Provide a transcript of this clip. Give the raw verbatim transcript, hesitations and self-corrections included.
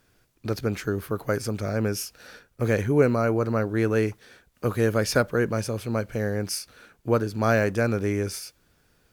that's been true for quite some time is, okay, who am I? What am I really? Okay, if I separate myself from my parents, what is my identity? Is